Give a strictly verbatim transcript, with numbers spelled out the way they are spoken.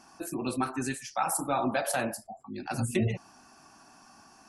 oder es macht dir sehr viel Spaß sogar, um Webseiten zu programmieren. Also finde